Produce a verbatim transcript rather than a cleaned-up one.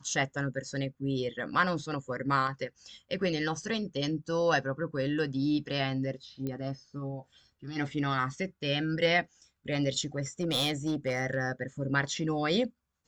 accettano persone queer, ma non sono formate. E quindi il nostro intento è proprio quello di prenderci adesso più o meno fino a settembre, prenderci questi mesi per, per formarci noi